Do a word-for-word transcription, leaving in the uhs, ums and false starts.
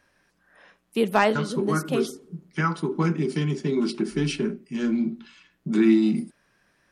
The advisors counsel, in this case... Was, counsel, what, if anything, was deficient in the